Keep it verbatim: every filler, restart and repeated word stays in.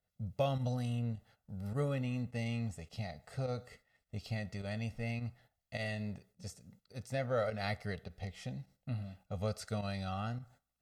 bumbling, ruining things. They can't cook. They can't do anything. And just, it's never an accurate depiction mm-hmm. of what's going on.